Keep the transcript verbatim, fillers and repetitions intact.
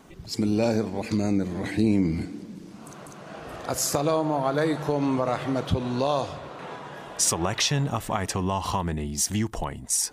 بسم الله الرحمن الرحیم. السلام علیکم و رحمت الله. Selection of Ayatollah Khamenei's viewpoints.